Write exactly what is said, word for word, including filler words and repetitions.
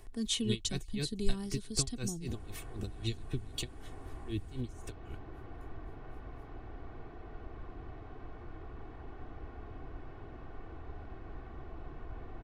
Then she looked up into the eyes of her stepmother.